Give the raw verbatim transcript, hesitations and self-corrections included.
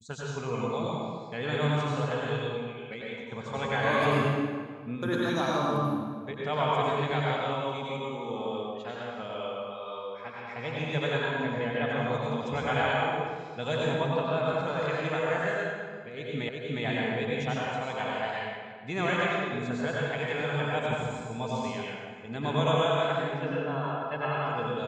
مسلسل كل رمضان تقريبا، هو مسلسل كنت بتفرج عليه. فرقة ناجي عطا الله. طبعا فرقة ناجي عطا الله، وفي برضه مش عارف آه، حاجات حاجات جديدة بدأ كان بيعملها في رمضان كنت بتفرج عليها لغاية ما بطل بقى الفترة الأخيرة دي بعد كذا. بقيت بقيت يعني بقيت مش عارف اتفرج على حاجة. دي نوعية المسلسلات والحاجات اللي أنا بحبها في في مصر يعني. إنما بره بقى احنا نزلنا ابتدى ناخد